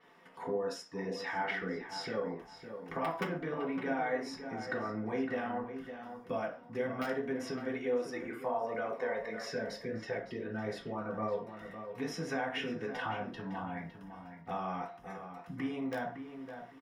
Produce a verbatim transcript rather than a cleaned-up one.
Of course, this hash rate. So profitability, guys, has gone way down, but there might have been some videos that you followed out there. I think Seb's FinTech did a nice one about this is actually the time to mine. Uh, uh, being that being that